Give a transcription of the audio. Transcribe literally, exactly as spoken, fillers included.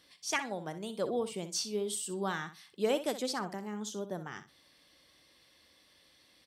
像我们那个斡旋契约书啊，有一个就像我刚刚说的嘛，